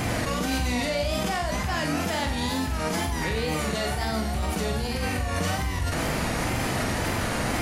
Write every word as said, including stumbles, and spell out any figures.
Tu es de bonne famille et tu les as intentionnés.